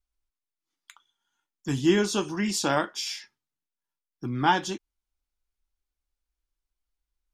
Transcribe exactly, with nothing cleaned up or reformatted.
The years of research, the magic